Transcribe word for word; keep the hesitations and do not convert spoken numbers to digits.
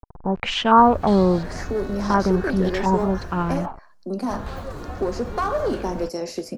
Like shy elves 你好，跟 hiding 总 from 结 each 的说，other's eye. 哎，你看，我是帮你干这件事情，